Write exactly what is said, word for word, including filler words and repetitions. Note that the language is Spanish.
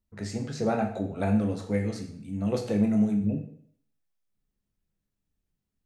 porque siempre se van acumulando los juegos y y no los termino muy bien.